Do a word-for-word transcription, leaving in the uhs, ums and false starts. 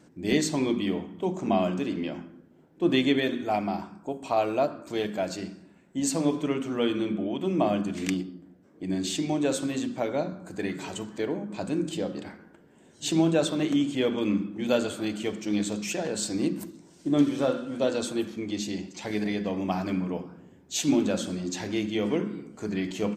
네 성읍이요 또 그 마을들이며 또 네겝의 라마 곧 바알랏 부엘까지 이 성읍들을 둘러있는 모든 마을들이니 이는 시몬 자손의 지파가 그들의 가족대로 받은 기업이라. 시몬 자손의 이 기업은 유다 자손의 기업 중에서 취하였으니 이는 유다, 유다 자손의 분깃이 자기들에게 너무 많으므로 시몬 자손이 자기의 기업을 그들의 기업